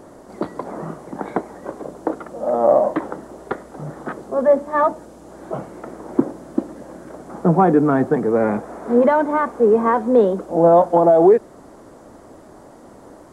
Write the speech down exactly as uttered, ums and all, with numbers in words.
Oh. Will this help? And why didn't I think of that? You don't have to. You have me. Well, when I wish...